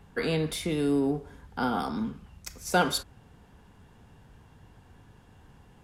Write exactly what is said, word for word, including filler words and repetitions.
into um, some